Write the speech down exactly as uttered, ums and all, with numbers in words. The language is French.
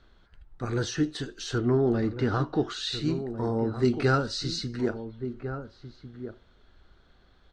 Par la suite, ce nom a été raccourci en Vega Sicilia.